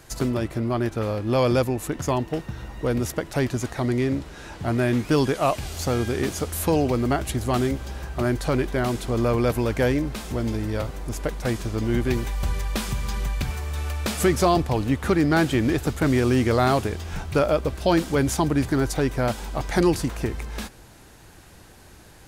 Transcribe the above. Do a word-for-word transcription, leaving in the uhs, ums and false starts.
They can run it at a lower level, for example, when the spectators are coming in, and then build it up so that it's at full when the match is running, and then turn it down to a low level again when the, uh, the spectators are moving. For example, you could imagine, if the Premier League allowed it, that at the point when somebody's going to take a, a penalty kick,